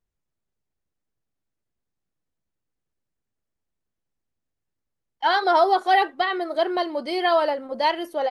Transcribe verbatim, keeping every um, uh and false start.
اه، ما هو خرج بقى من غير ما المديرة ولا المدرس ولا